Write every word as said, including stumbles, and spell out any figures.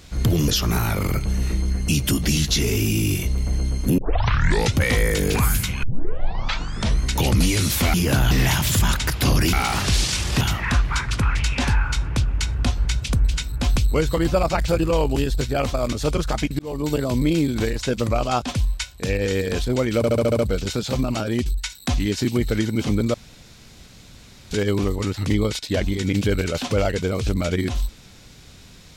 Un sonar y tu D J López. Comienza La Factoría. Pues comienza La Factoría, muy especial para nosotros, capítulo número mil de este programa. Eh, soy Wally López, esto es Onda Madrid y estoy muy feliz, muy contento de uno con los amigos y aquí en Inter de la escuela que tenemos en Madrid.